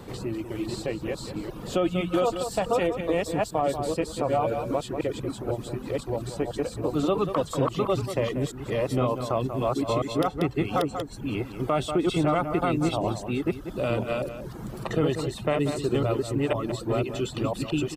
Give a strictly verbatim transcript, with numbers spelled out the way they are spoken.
sixty degrees C, yes. So you just set it this and five and six on there. That's what gets you to one sixty, one sixty. But there's other buttons you can take this, yes, no, on, which is rapidly. By switching rapidly on, the current is fairly to the mouse, and it just keeps